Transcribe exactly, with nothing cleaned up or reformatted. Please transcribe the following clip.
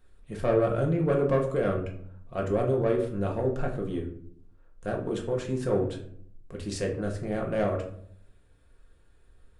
If I were only well above ground, I'd run away from the whole pack of you." That was what he thought, but he said nothing out loud.